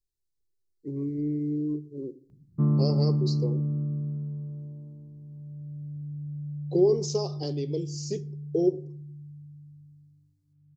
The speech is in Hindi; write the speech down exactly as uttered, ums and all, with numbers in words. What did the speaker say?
हम्म, हाँ हाँ पूछता हूँ। कौन सा एनिमल सिप ऑफ